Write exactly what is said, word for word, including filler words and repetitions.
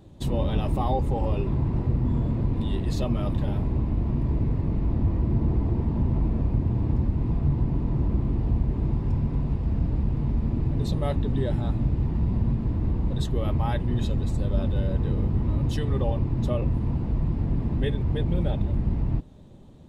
Eller farveforhold i, i så mørkt her. Det er så mørkt det bliver her. Og det skulle være meget lysere, hvis det havde været det var tyve minutter over tolv. Midt, midt midnat.